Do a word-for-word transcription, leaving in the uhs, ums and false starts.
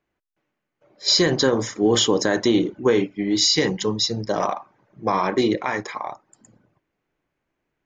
县政府所在地位于县中心的玛丽爱塔。